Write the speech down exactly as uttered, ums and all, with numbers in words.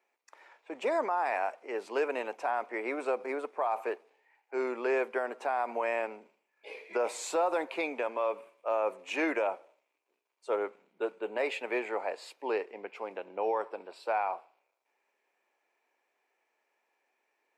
So Jeremiah is living in a time period. He was a he was a prophet who lived during a time when the southern kingdom of, of Judah, sort of the, the nation of Israel, has split in between the north and the south.